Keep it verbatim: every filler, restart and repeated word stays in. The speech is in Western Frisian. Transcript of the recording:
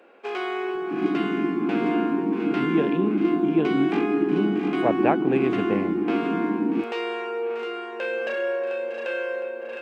Jier yn, jier út, yn foar dakleaze bern.